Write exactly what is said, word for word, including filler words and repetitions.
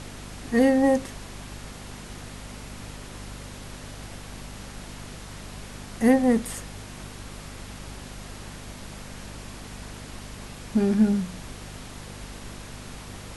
Evet. Evet. Hı hı.